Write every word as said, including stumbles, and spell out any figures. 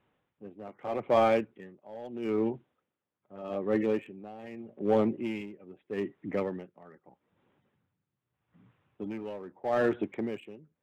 is now codified in all new uh, Regulation nine one E of the state government article. The new law requires the commission